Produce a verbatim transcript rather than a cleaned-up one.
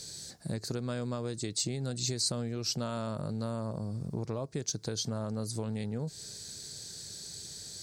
które mają małe dzieci, no dzisiaj są już na, na urlopie, czy też na, na zwolnieniu.